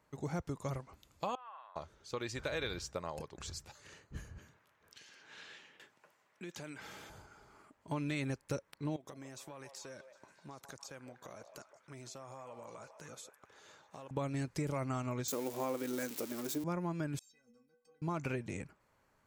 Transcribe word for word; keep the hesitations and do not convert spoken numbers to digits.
Joku häpykarva. Aa, se oli siitä edellisestä nauhoituksesta. Nythän on niin, että nuukamies valitsee matkat sen mukaan, että mihin saa halvalla. Että jos Albanian Tiranaan olisi ollut halvin lento, niin olisi varmaan mennyt sieltä. Madridiin.